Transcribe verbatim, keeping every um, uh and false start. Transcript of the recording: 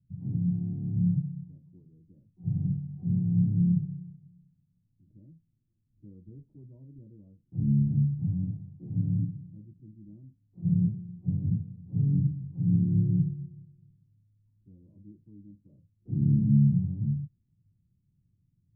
that chord right there. Okay? So those chords all together are, if I just send you down. So I'll do it for you again slow.